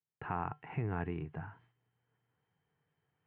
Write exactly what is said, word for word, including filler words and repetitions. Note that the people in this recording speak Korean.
다 행하리이다.